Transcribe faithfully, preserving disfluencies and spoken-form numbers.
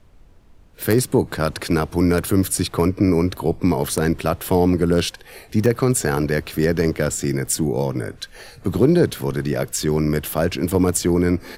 Facebook hat knapp hundertfünfzig Konten und Gruppen auf seinen Plattformen gelöscht, die der Konzern der Querdenker-Szene zuordnet. Begründet wurde die Aktion mit Falschinformationen,